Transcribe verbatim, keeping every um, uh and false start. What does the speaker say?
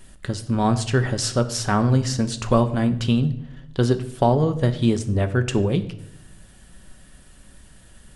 Because the monster has slept soundly since twelve nineteen, does it follow that he is never to wake?